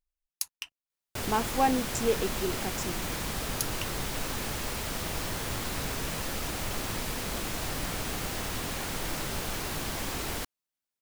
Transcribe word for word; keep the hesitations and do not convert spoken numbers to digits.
Mafua nitie e kind katiba.